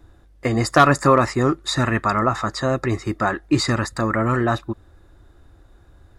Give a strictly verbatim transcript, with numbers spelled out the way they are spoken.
En esta restauración se reparó la fachada principal y se restauraron las bujías.